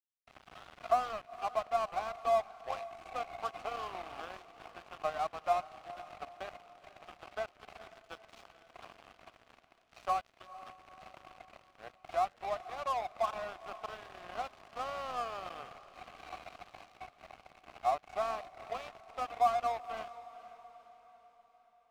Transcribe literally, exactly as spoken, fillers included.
Uh, Abadan hands off, point set for two. Great decision by Abadan. This is the best, the best shot. And Joshua Guerrero fires the three. Yes, sir. Outside, Winston wide open.